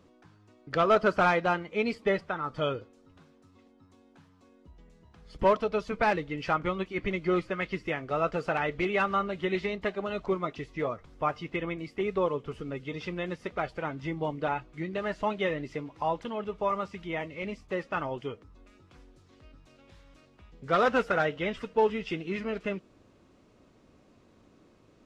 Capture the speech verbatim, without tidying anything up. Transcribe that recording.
Galatasaray'dan Enis Destan atağı. Spor Toto Süper Lig'in şampiyonluk ipini göğüslemek isteyen Galatasaray bir yandan da geleceğin takımını kurmak istiyor. Fatih Terim'in isteği doğrultusunda girişimlerini sıklaştıran Cimbom'da gündeme son gelen isim Altınordu forması giyen Enis Destan oldu. Galatasaray genç futbolcu için İzmir temsilcisi